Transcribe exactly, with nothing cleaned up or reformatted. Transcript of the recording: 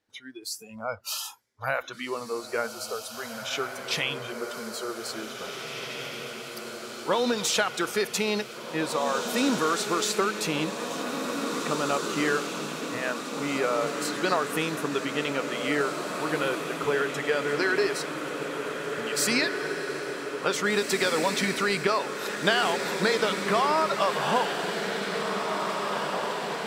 through this thing. I might have to be one of those guys that starts bringing a shirt to change in between services. But Romans chapter fifteen is our theme verse, verse thirteen, coming up here. And we, uh, this has been our theme from the beginning of the year. We're going to declare it together. There it is. Can you see it? Let's read it together. One, two, three, go. Now, may the God of hope